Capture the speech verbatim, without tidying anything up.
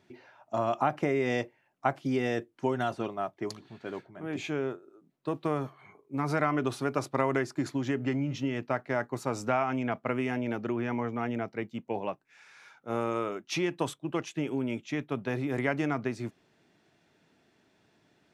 Uh, aké je, aký je tvoj názor na tie uniknuté dokumenty? Vieš, toto nazeráme do sveta spravodajských služieb, kde nič nie je také, ako sa zdá ani na prvý, ani na druhý a možno ani na tretí pohľad. Uh, či je to skutočný únik, či je to de- riadená dezinformácia,